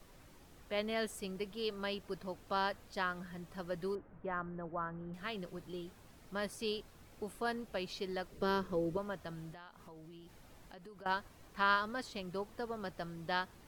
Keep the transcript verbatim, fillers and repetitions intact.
ꯄꯦꯅꯦꯜꯁꯤꯡꯗꯒꯤ ꯃꯩ ꯄꯨꯊꯣꯛꯄ ꯆꯥꯡ ꯍꯟꯊꯕꯗꯨ ꯌꯥꯝꯅ ꯋꯥꯡꯢ ꯍꯥꯏꯅ ꯎꯠꯂꯤ, ꯃꯁꯤ ꯎꯐꯟ ꯄꯩꯁꯤꯜꯂꯛꯄ ꯍꯧꯕ ꯃꯇꯝꯗ ꯍꯧꯢ ꯑꯗꯨꯒ ꯊꯥ ꯑꯃ ꯁꯦꯡꯗꯣꯛꯇꯕ ꯃꯇꯝꯗ